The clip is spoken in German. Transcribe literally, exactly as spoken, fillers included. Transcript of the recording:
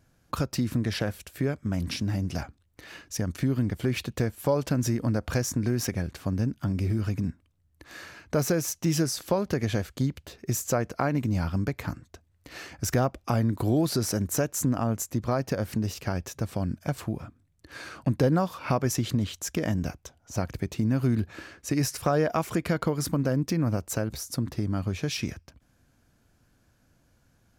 lukrativen Geschäft für Menschenhändler. Sie entführen Geflüchtete, foltern sie und erpressen Lösegeld von den Angehörigen. Dass es dieses Foltergeschäft gibt, ist seit einigen Jahren bekannt. Es gab ein großes Entsetzen, als die breite Öffentlichkeit davon erfuhr. Und dennoch habe sich nichts geändert, sagt Bettina Rühl. Sie ist freie Afrika-Korrespondentin und hat selbst zum Thema recherchiert.